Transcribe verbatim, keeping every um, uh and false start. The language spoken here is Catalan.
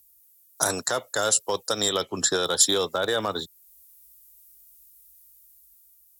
En cap cas pot tenir la consideració d'àrea emergent.